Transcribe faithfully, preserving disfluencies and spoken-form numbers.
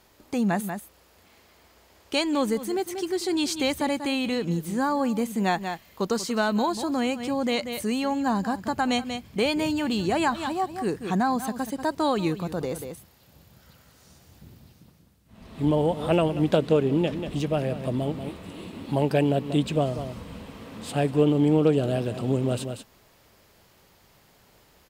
っています。県の絶滅危惧種に指定されている水葵ですが、今年は猛暑の影響で水温が上がったため、例年よりやや早く花を咲かせたということです。今花を見た通りにね、一番やっぱ 満, 満開になって一番最高の見頃じゃないかと思います。